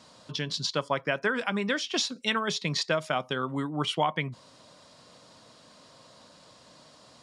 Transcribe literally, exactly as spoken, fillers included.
and stuff like that. There, I mean, there's just some interesting stuff out there. We're, we're swapping